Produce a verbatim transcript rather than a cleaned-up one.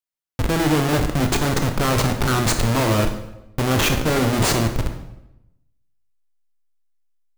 If anyone left me twenty thousand pounds tomorrow, then I should bury you some